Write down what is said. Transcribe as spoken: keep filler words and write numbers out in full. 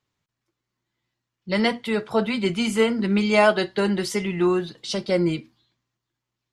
La nature produit des dizaines de milliards de tonnes de cellulose chaque année.